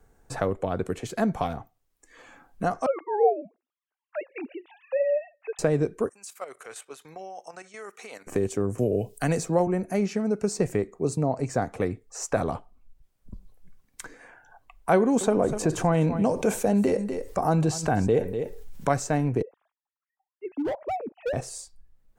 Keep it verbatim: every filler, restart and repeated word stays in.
held by the British Empire. Now, say that Britain's focus was more on the European theatre of war, and its role in Asia and the Pacific was not exactly stellar. I would also like to try and not defend it, but understand it by saying this. Yes,